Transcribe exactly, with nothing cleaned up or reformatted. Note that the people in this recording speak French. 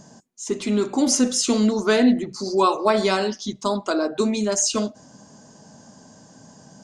C'est une conception nouvelle du pouvoir royal qui tend à la domination.